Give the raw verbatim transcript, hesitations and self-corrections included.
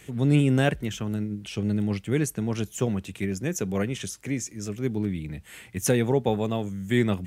Вони інертні, що вони, що вони не можуть вилізти. Може, в цьому тільки різниця, бо раніше скрізь і завжди були війни. І ця Європа, вона в війнах